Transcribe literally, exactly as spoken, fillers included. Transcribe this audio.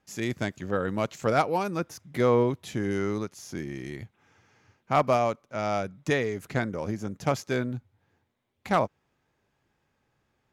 See, thank you very much for that one. Let's go to, let's see. How about uh, Dave Kendall? He's in Tustin, California.